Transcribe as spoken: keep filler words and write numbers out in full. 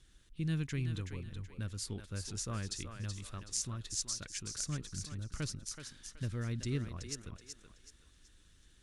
He never dreamed of women, never sought their society, never felt the slightest sexual excitement in their presence, never idealized them.